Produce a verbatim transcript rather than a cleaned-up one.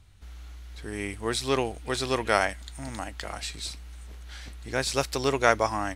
Three. Where's the little? Where's the little guy? Oh my gosh, he's. You guys left the little guy behind.